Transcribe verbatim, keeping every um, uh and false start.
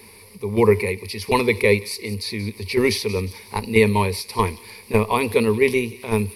the Water Gate, which is one of the gates into the Jerusalem at Nehemiah's time. Now, I'm going to really um,